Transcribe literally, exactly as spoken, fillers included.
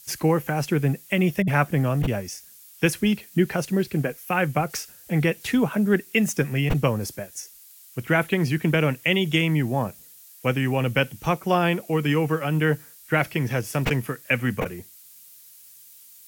Score faster than anything happening on the ice. This week, new customers can bet five bucks and get two hundred instantly in bonus bets. With DraftKings, you can bet on any game you want. Whether you want to bet the puck line or the over-under, DraftKings has something for everybody.